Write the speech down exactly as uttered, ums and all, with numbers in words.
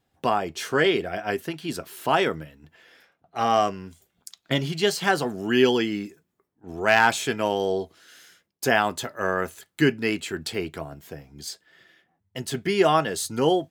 by trade. I, I think he's a fireman. Um, and he just has a really rational, down-to-earth, good-natured take on things. And to be honest, Noel